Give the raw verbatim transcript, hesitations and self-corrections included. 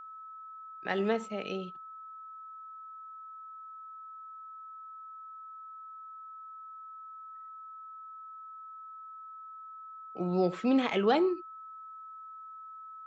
ملمسها ايه؟ وفي منها الوان؟